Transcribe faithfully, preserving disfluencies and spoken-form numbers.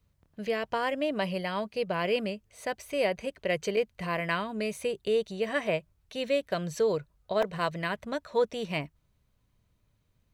व्यापार में महिलाओं के बारे में सबसे अधिक प्रचलित धारणाओं में से एक यह है कि वे कमजोर और भावनात्मक होती हैं।